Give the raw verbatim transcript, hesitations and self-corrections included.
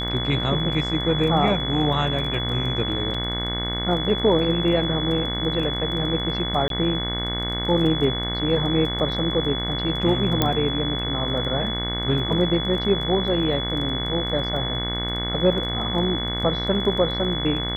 क्योंकि हम किसी को देंगे हाँ और वो वहाँ जाके गठबंधन कर लेगा। हाँ देखो, इन दी एंड हमें मुझे लगता है कि हमें किसी पार्टी को नहीं देखना चाहिए, हमें एक पर्सन को देखना चाहिए जो भी हमारे एरिया में चुनाव लड़ रहा है। बिल्कुल हमें देखना चाहिए वो सही है कि नहीं, वो कैसा है। अगर हम पर्सन टू पर्सन देख